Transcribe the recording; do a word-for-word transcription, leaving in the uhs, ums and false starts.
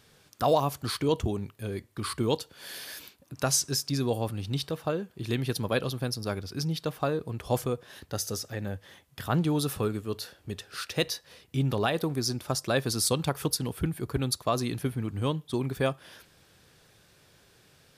dauerhaften Störton äh, gestört. Das ist diese Woche hoffentlich nicht der Fall. Ich lehne mich jetzt mal weit aus dem Fenster und sage, das ist nicht der Fall und hoffe, dass das eine grandiose Folge wird mit Stett in der Leitung. Wir sind fast live. Es ist Sonntag vierzehn Uhr fünf. Ihr könnt uns quasi in fünf Minuten hören, so ungefähr.